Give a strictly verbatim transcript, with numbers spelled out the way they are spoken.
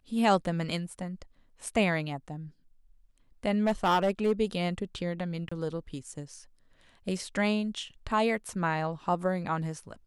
He held them an instant, staring at them, then methodically began to tear them into little pieces, a strange, tired smile hovering on his lips.